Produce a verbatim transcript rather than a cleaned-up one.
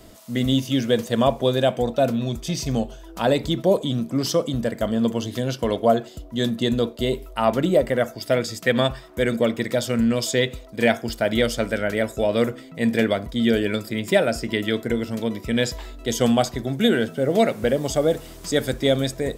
Vinicius, Benzema pueden aportar muchísimo al equipo, incluso intercambiando posiciones, con lo cual yo entiendo que habría que reajustar el sistema, pero en cualquier caso no se reajustaría o se alternaría el jugador entre el banquillo y el once inicial, así que yo creo que son condiciones que son más que cumplibles, pero bueno, veremos a ver si efectivamente